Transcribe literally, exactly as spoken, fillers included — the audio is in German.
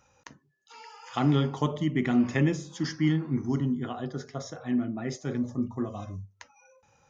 Randall Crotty begann Tennis zu spielen und wurde in ihrer Altersklasse einmal Meisterin von Colorado.